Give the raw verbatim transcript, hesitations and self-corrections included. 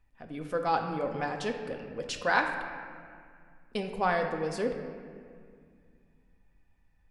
"Have you forgotten your magic and witchcraft?" inquired the wizard.